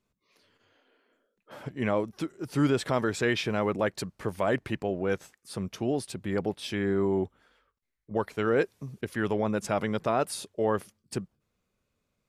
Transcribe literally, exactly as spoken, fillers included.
You know, th- through this conversation, I would like to provide people with some tools to be able to work through it if you're the one that's having the thoughts, or if, to